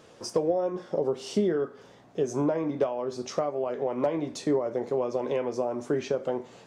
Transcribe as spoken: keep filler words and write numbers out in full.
It's the one over here is ninety dollars, the Travelite one, ninety-two I think it was on Amazon, free shipping.